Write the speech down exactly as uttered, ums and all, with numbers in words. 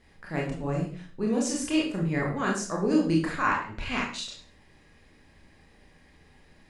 cried the boy. "We must escape from here at once, or we will be caught and patched."